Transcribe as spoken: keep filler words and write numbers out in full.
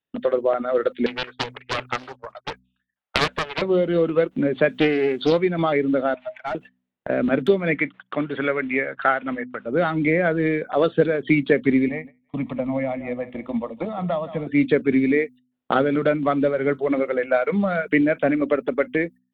தொடர்பான ஒரு இடத்துல வேலை செய்யக்கூடிய கொண்டு போனது. அதை தவிர வேறு ஒருவர் சற்று சோபீனமாக இருந்த காரணத்தினால் மருத்துவமனைக்கு கொண்டு செல்ல வேண்டிய காரணம் ஏற்பட்டது. அங்கே அது அவசர சிகிச்சை பிரிவிலே குறிப்பிட்ட நோயாளியை வைத்திருக்கும் பொழுது அந்த அவசர சிகிச்சை பிரிவிலே அவளுடன் வந்தவர்கள் போனவர்கள் எல்லாரும் பின்னர் தனிமைப்படுத்தப்பட்டு